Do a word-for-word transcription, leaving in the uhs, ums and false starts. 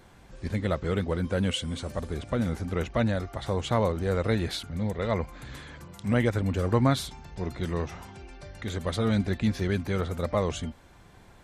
Dicen que la peor en cuarenta años en esa parte de España, en el centro de España, el pasado sábado, el Día de Reyes. Menudo regalo. No hay que hacer muchas bromas, porque los que se pasaron entre quince y veinte horas atrapados sin